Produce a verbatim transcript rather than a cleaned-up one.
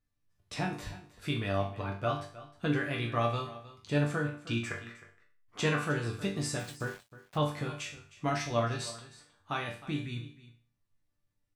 tenth female black belt under Eddie Bravo, Jennifer Dietrich. Jennifer is a fitness expert, health coach, martial artist, I F B B